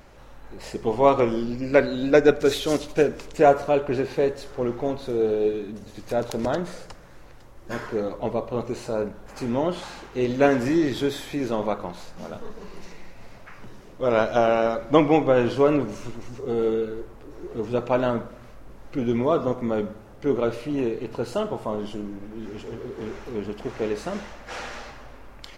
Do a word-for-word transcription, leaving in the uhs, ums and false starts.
C'est pour voir l'adaptation théâtrale que j'ai faite pour le compte du théâtre Mainz. Donc euh, on va présenter ça dimanche et lundi je suis en vacances. Voilà. Voilà. Euh, donc bon, bah, Joanne vous, euh, vous a parlé un peu de moi. Donc ma biographie est, est très simple. Enfin, je, je, je, je trouve qu'elle est simple.